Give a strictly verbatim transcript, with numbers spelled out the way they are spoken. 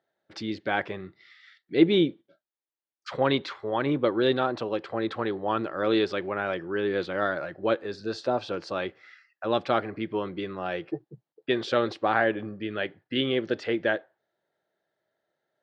back in maybe twenty twenty, but really not until like twenty twenty-one. The earliest, like when I like really was like, all right, like what is this stuff? So it's like I love talking to people and being like getting so inspired and being like being able to take that